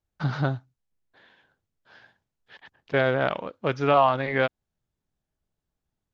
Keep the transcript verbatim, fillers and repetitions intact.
对对，我我知道那个。